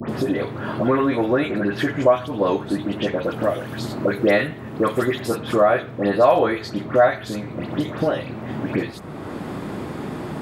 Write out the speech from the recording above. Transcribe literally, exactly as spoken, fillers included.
video. I'm going to leave a link in the description box below so you can check out the products. Again, don't forget to subscribe, and as always, keep practicing and keep playing, because